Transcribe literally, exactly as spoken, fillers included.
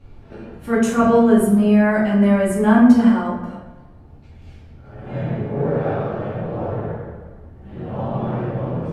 For trouble is near, and there is none to help.